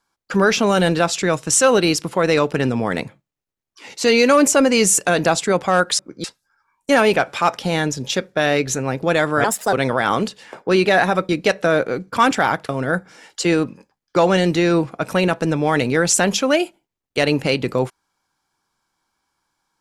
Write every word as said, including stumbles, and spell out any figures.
commercial and industrial facilities before they open in the morning. So, you know, in some of these uh, industrial parks, you know, you got pop cans and chip bags and like whatever else floating around. Well, you get have a, you get the contract owner to go in and do a cleanup in the morning. You're essentially getting paid to go.